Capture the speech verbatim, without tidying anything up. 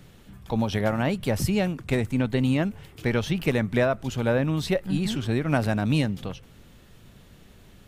cómo llegaron ahí, qué hacían, qué destino tenían, pero sí que la empleada puso la denuncia uh-huh. y sucedieron allanamientos.